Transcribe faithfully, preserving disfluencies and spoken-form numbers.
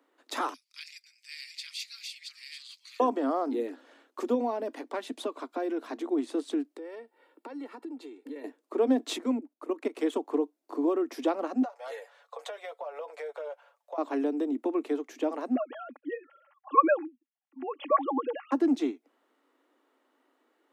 자, 알겠는데 지금 시간이 별로 없어서 그러면 예. 그동안에 백팔십 석 가까이를 가지고 있었을 때 빨리 하든지 예. 그러면 지금 그렇게 계속 그러, 그거를 주장을 한다면 예. 검찰개혁과 언론개혁과 관련된 입법을 계속 주장을 한다면 예. 그러면 뭐 지방선거제 하든지